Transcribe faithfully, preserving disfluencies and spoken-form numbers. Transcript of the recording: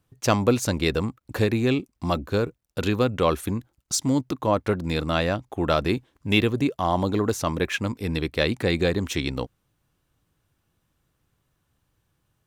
ചമ്പൽ സങ്കേതം, gharial, mugger, river dolphin, smooth quoted നീർനായ കൂടാതെ നിരവധി ആമകളുടെ സംരക്ഷണം എന്നിവയ്ക്കായി കൈകാര്യം ചെയ്യുന്നു.